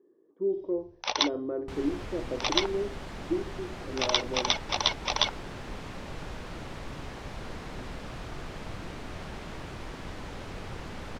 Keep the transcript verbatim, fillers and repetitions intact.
Tuko, la malfeliĉa patrino, viŝis en la arbon.